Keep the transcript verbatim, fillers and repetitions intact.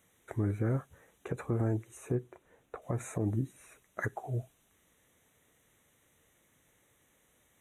Mozart, quatre-vingt-dix-sept, trois cent dix à Kourou.